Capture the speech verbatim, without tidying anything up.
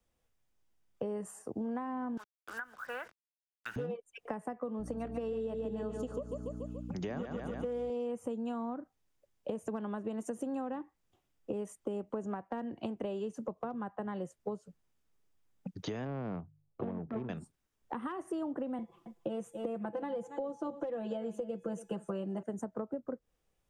es una, una mujer que uh-huh. se casa con un señor que ella tiene dos hijos. Ya, yeah, yeah, Este yeah. señor, este, bueno, más bien esta señora, este, pues matan, entre ella y su papá, matan al esposo. Ya, yeah. como un crimen. Ajá, sí, un crimen. Este, matan al esposo, pero ella dice que pues que fue en defensa propia porque